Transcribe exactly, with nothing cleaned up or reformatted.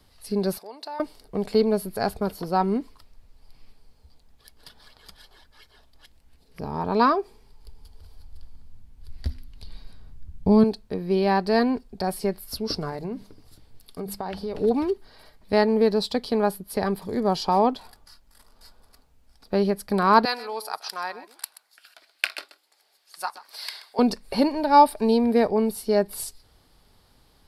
ziehen das runter und kleben das jetzt erstmal zusammen. So, lala. Und werden das jetzt zuschneiden. Und zwar hier oben werden wir das Stückchen, was jetzt hier einfach überschaut, das werde ich jetzt gnadenlos abschneiden. So. Und hinten drauf nehmen wir uns jetzt